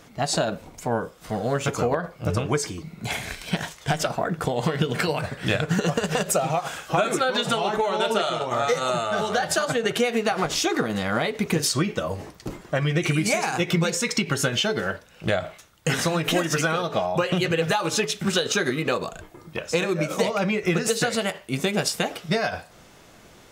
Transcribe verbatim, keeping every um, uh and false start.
That's a for for orange that's liqueur. A, that's mm-hmm. a whiskey. Yeah, that's a hardcore orange liqueur. Yeah, that's a hard, that's not just a liqueur. That's liqueur. a. Uh, it, well, that tells me there can't be that much sugar in there, right? Because it's sweet though. I mean, it can be. Yeah, it can be sixty percent sugar. Yeah, it's only forty percent alcohol. But yeah, but if that was sixty percent sugar, you know about it. Yes, and it would be thick. Well, I mean, it but is. This thick. doesn't. Ha you think that's thick? Yeah.